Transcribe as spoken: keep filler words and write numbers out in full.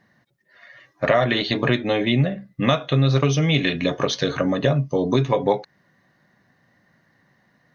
Реалії гібридної війни надто незрозумілі для простих громадян по обидва боки.